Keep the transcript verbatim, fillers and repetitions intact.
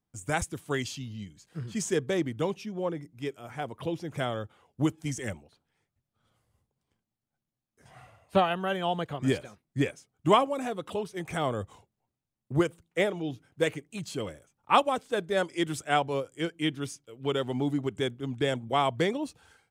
That's the phrase she used. Mm-hmm. She said, baby, don't you want to get uh, have a close encounter with these animals? Sorry, I'm writing all my comments yes. down. Yes. Do I want to have a close encounter with animals that can eat your ass? I watched that damn Idris Elba, Idris whatever movie with that them damn wild Bengals.